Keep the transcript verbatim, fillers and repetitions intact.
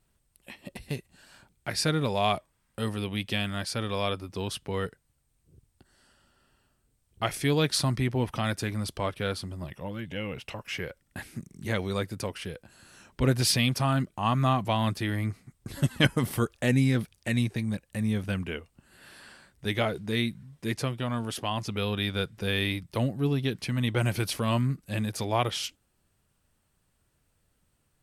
it, I said it a lot over the weekend, and I said it a lot at the Dual Sport. I feel like some people have kind of taken this podcast and been like, all they do is talk shit. Yeah, we like to talk shit. But at the same time, I'm not volunteering for any of anything that any of them do. They got they they took on a responsibility that they don't really get too many benefits from, and it's a lot of sh-